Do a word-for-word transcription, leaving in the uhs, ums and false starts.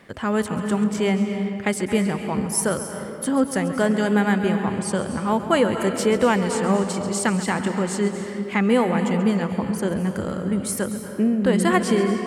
它会从中间开始变成黄色，之后整根就会慢慢变黄色，然后会有一个阶段的时候，其实上下就会是还没有完全变成黄色的那个绿色。嗯，对，所以它其实